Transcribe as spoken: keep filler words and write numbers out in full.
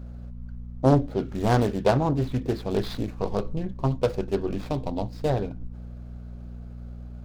On peut bien évidemment discuter sur les chiffres retenus quant à cette évolution tendancielle.